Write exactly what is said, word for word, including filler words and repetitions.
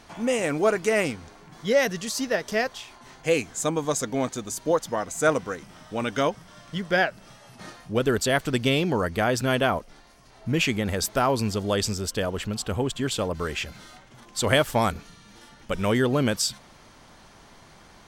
Man, what a game. Yeah, did you see that catch? Hey, some of us are going to the sports bar to celebrate. Want to go? You bet. Whether it's after the game or a guy's night out, Michigan has thousands of licensed establishments to host your celebration. So have fun, but know your limits.